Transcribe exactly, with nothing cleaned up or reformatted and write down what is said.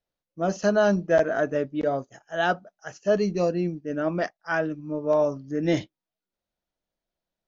مثلا در ادبیات عرب اثری داریم به نام الموازنه.